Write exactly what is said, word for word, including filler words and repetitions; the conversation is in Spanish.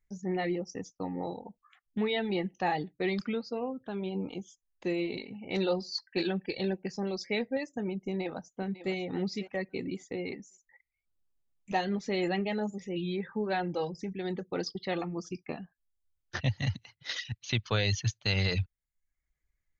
escenarios es como muy ambiental, pero incluso también este en los que lo que en lo que son los jefes también tiene bastante música que dices, dan, no sé, dan ganas de seguir jugando simplemente por escuchar la música. Sí, pues, este,